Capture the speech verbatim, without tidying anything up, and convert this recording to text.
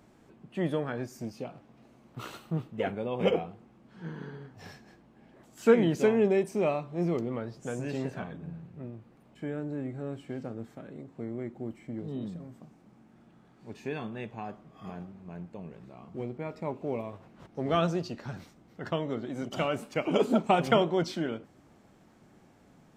剧中还是私下？两个都会吧。生你生日那一次啊，那次我觉得蛮蛮精彩的。嗯，去安这里看到学长的反应，回味过去有什么想法？嗯、我学长那趴蛮蛮动人的啊。我的被他跳过了，我们刚刚是一起看，刚刚我就一直跳一直跳，他跳过去了。